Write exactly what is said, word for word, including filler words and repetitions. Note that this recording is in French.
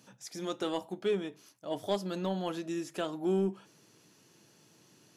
Excuse-moi de t'avoir coupé, mais en France, maintenant, manger des escargots...